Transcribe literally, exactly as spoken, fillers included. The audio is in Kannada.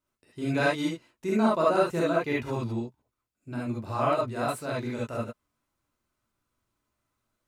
ಹಿಂಗಾಗಿ ತಿನ್ನಾ ಪದಾರ್ಥ್ ಎಲ್ಲಾ ಕೆಟ್ಹೋದ್ವು. ನಂಗ್ ಭಾಳ ಬ್ಯಾಸ್ರ ಆಗ್ಲಿಕತ್ತದ.